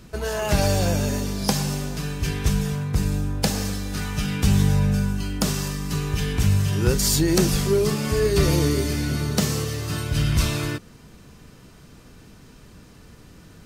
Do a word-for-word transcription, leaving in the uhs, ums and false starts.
Let's see through me.